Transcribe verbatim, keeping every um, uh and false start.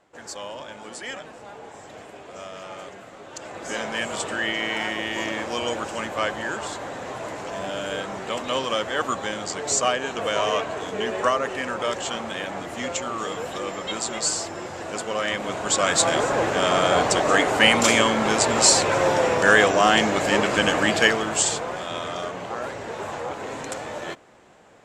Arkansas and Louisiana. Uh, been in the industry a little over twenty-five years. And don't know that I've ever been as excited about a new product introduction and the future of, of a business as what I am with Precise now. Uh, it's a great family-owned business, very aligned with independent retailers.